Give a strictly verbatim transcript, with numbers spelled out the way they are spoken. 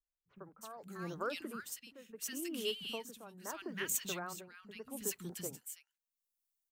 It's from Carleton, Carleton University. University says the key, says the key is to focus on messages, on messages surrounding, surrounding physical, physical distancing. distancing.